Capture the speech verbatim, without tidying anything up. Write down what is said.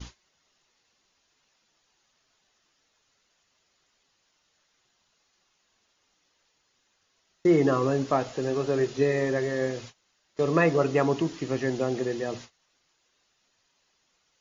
Sì, no, ma infatti è una cosa leggera che, che ormai guardiamo tutti facendo anche delle altre.